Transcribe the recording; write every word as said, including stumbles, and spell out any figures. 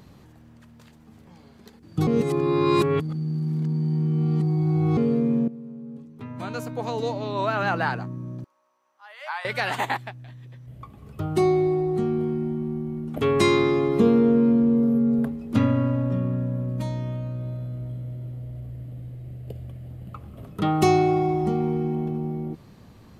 Manda essa porra louca. Aê, cara.